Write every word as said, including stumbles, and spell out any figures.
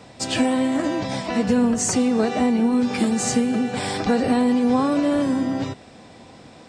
I don't see what anyone can see, but anyone else.